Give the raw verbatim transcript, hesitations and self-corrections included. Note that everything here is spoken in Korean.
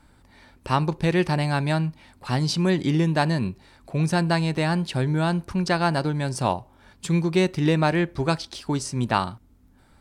반부패를 단행하면 관심을 잃는다는 공산당에 대한 절묘한 풍자가 나돌면서 중국의 딜레마를 부각시키고 있습니다.